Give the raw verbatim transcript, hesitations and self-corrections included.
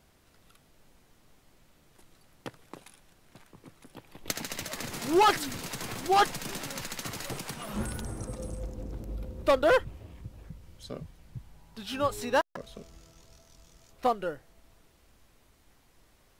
What? What? Thunder? So? Did you not see that? What's up? Thunder.